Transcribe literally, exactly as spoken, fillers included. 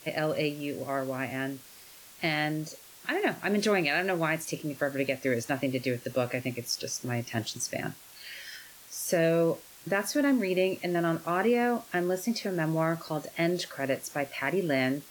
L A U R Y N. And I don't know. I'm enjoying it. I don't know why it's taking me forever to get through. It's nothing to do with the book. I think it's just my attention span. So that's what I'm reading. And then on audio, I'm listening to a memoir called End Credits by Patty Lynn.